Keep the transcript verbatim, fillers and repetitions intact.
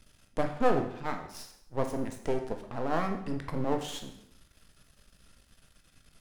The whole house was in a state of alarm and commotion.